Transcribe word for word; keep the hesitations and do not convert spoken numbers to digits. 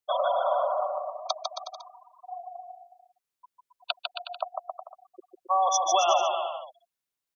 Well.